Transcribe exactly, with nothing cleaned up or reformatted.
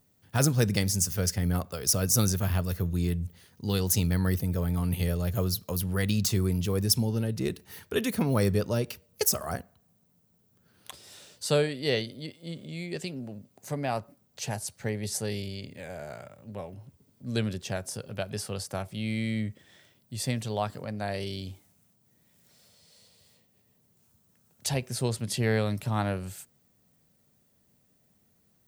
Hasn't played the game since it first came out though, so it's not as if I have like a weird loyalty memory thing going on here. Like I was I was ready to enjoy this more than I did, but I did come away a bit like, it's all right. So yeah, you, you I think from our chats previously, uh, well, limited chats about this sort of stuff, you you seem to like it when they take the source material and kind of